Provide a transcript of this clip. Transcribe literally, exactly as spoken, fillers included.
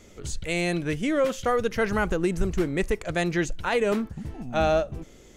And the heroes start with a treasure map that leads them to a Mythic Avengers item. Uh,